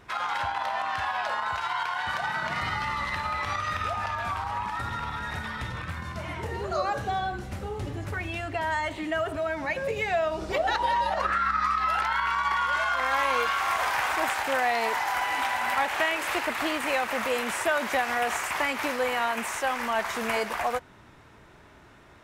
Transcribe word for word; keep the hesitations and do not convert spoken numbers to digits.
Awesome. This is for you guys. You know it's going right to you. Great. Just great. Our thanks to Capezio for being so generous. Thank you, Leon, so much. You made all the